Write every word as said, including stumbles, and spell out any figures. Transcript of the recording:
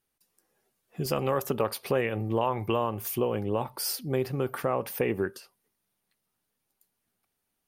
His unorthodox play and long blonde flowing locks made him a crowd favorite.